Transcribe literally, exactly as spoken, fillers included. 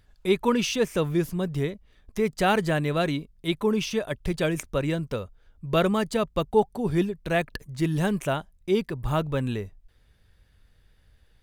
एकोणीसशे सव्हीस मध्ये ते चार जानेवारी एकोणीसशे अठ्ठेचाळीस पर्यंत बर्माच्या पकोक्कू हिल ट्रॅक्ट जिल्ह्यांचा एक भाग बनले.